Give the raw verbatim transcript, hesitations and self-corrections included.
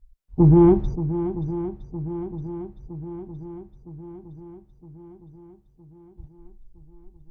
Mhm. Mhm. Mhm. Mhm. Mhm. Mhm. Mhm. Mhm. Mhm. Mhm. Mhm.